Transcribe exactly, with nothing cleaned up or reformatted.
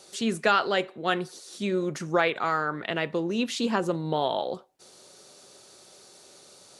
She's got like one huge right arm, and I believe she has a maul.